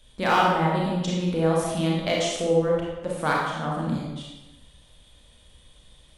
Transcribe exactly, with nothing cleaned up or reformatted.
The automatic in Jimmie Dale's hand edged forward the fraction of an inch.